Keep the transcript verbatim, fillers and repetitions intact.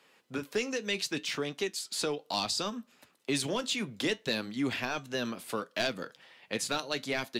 The thing that makes the trinkets so awesome is once you get them, you have them forever. It's not like you have to